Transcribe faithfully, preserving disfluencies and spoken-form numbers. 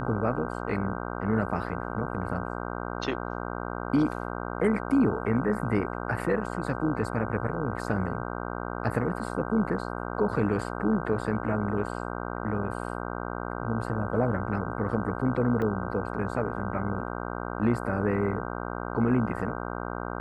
colgados en, en una página, ¿no? Que nos damos. Sí. Y el tío, en vez de hacer sus apuntes para preparar un examen, a través de sus apuntes, coge los puntos, en plan, los, los, no me sé la palabra, en plan, por ejemplo, punto número uno, dos, tres, ¿sabes? En plan, lista de, como el índice, ¿no?